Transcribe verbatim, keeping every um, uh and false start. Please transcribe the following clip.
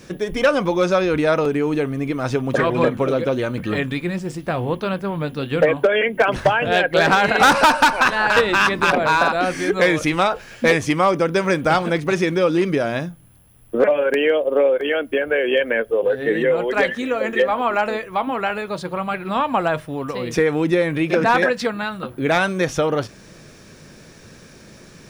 Tirando un poco de sabiduría a Rodrigo Guglielmini, que me hace mucho no, por, por la actualidad de mi club. Enrique necesita votos en este momento, yo no. Estoy en campaña. claro. claro. Sí, ¿qué te haciendo? Encima, encima, doctor, te enfrentas a un expresidente de Olimpia, ¿eh? Rodrigo, Rodrigo entiende bien eso. Sí, no, tranquilo, Enrique, vamos a hablar de, vamos a hablar del Consejo de la Mayoría. No vamos a hablar de fútbol sí. hoy. Se bulle, Enrique. Te estaba presionando. Grandes zorros.